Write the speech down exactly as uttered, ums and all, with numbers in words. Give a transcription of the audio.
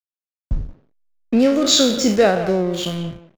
Не лучше у тебя должен.